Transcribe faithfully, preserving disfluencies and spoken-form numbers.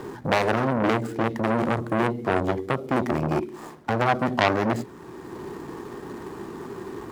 Background black select करेंगे और create project पर क्लिक करेंगे। अगर आपने ऑलरेडी